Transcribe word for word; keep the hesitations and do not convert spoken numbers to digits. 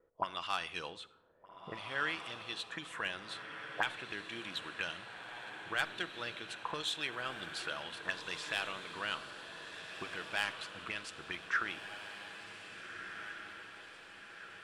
on the high hills, and Harry and his two friends, after their duties were done, wrapped their blankets closely around themselves as they sat on the ground, with their backs against the big tree.